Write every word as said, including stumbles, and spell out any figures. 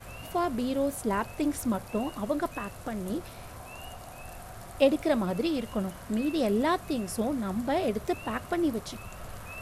Sofa பீரோ slab things மட்டும் அவங்க back பண்ணி எடுக்கிற மாதிரி இருக்கணும். மீதி எல்லா திங்ஸும் நம்ம எடுத்து பேக் பண்ணி வச்சு